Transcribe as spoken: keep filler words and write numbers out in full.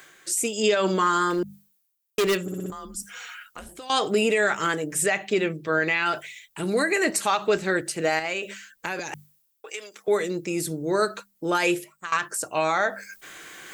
C E O moms, executive moms, a thought leader on executive burnout. And we're going to talk with her today about how important these work-life hacks are